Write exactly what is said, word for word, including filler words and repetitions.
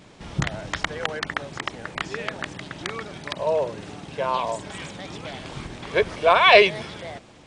Alright, stay away from those cans. Yeah. Beautiful. Holy cow. Good glide.